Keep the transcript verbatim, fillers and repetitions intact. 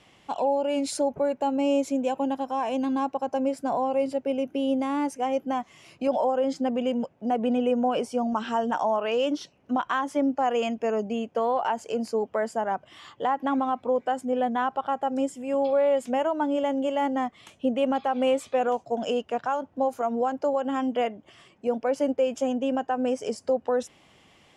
Orange, super tamis. Hindi ako nakakain ng napakatamis na orange sa Pilipinas. Kahit na yung orange na, bili, na binili mo is yung mahal na orange, maasim pa rin. Pero dito, as in super sarap. Lahat ng mga prutas nila napakatamis, viewers. Merong mangilan-ngilan na hindi matamis, pero kung i-count mo from one to one hundred, yung percentage na hindi matamis is two percent.